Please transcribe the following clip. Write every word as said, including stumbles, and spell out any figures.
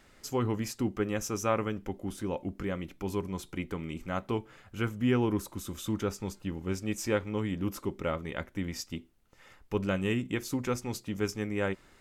Svojho vystúpenia sa zároveň pokúsila upriamiť pozornosť prítomných na to, že v Bielorusku sú v súčasnosti vo väzniciach mnohí ľudskoprávni aktivisti. Podľa nej je v súčasnosti väznený aj